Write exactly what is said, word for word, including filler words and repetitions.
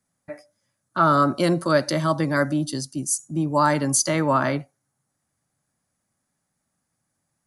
um, input to helping our beaches be, be wide and stay wide.